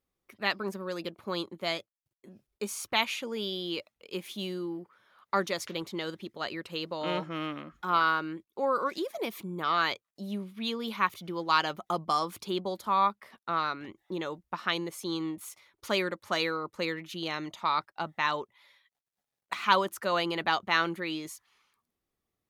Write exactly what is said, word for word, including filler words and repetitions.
that brings up a really good point that especially if you are just getting to know the people at your table, mm-hmm. um, or or even if not, you really have to do a lot of above table talk, um, you know, behind the scenes, player to player or player to G M talk about how it's going and about boundaries.